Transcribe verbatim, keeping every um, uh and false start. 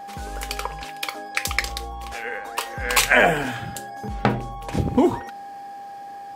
Whew.